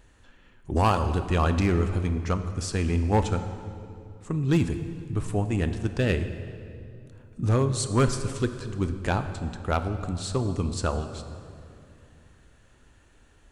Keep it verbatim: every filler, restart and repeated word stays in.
Wild at the idea of having drunk the saline water, from leaving before the end of the day, those worst afflicted with gout and gravel console themselves